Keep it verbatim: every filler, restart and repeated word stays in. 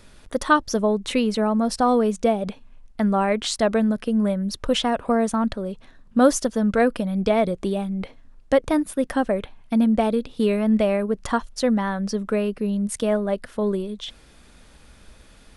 The tops of old trees are almost always dead, and large, stubborn-looking limbs push out horizontally, most of them broken and dead at the end, but densely covered and embedded here and there with tufts or mounds of gray-green scale-like foliage.